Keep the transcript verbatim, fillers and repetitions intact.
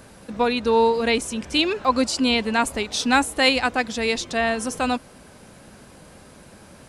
bolidu Racing Team o godzinie jedenastej trzynaście, a także jeszcze zostaną